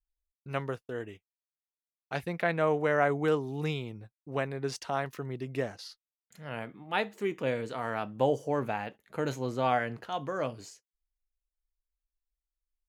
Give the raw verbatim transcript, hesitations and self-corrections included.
Number thirty. I think I know where I will lean when it is time for me to guess. All right, my three players are uh, Bo Horvat, Curtis Lazar, and Kyle Burrows.